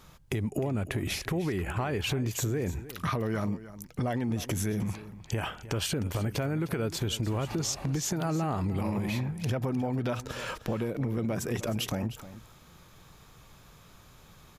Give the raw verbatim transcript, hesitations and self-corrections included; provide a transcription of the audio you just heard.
Im Ohr natürlich. Tobi, hi, schön dich zu sehen. Hallo Jan, lange nicht gesehen. Ja, das stimmt. War eine kleine Lücke dazwischen. Du hattest ein bisschen Alarm, glaube ich. Ich habe heute Morgen gedacht, boah, der November ist echt anstrengend.